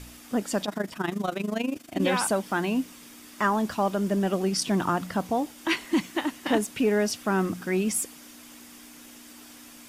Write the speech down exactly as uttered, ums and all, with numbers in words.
like such a hard time lovingly, and yeah. they're so funny. Alan called them the Middle Eastern odd couple because Peter is from Greece.